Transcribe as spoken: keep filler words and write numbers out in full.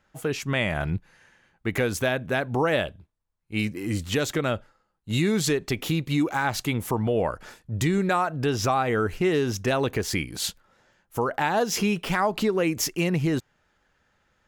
selfish man, because that, that bread, he, he's just going to use it to keep you asking for more. Do not desire his delicacies, for as he calculates in his